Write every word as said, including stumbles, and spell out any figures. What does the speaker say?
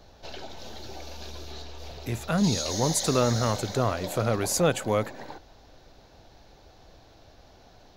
If Anya wants to learn how to dive for her research work,